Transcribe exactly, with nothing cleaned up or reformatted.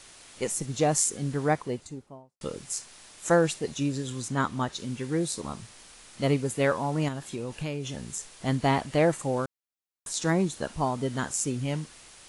It suggests indirectly two falsehoods. First, that Jesus was not much in Jerusalem, that he was there only on a few occasions, and that, therefore, it's strange that Paul did not see him